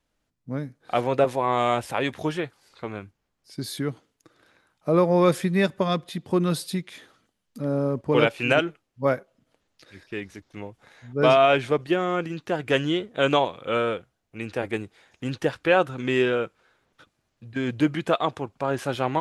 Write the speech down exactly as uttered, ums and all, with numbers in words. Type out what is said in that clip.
Ouais, avant d'avoir un sérieux projet, quand même. c'est sûr. Alors, on va finir par un petit pronostic euh, pour Pour la la finale. finale, Ouais, ok, exactement. vas-y. Bah, je vois bien l'Inter gagner. Euh, non, euh, l'Inter gagner. L'Inter perdre, mais euh, de deux buts à un pour le Paris Saint-Germain.